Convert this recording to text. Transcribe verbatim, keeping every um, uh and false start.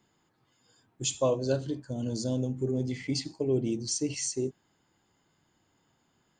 Os povos africanos andam por um edifício colorido ser cedo.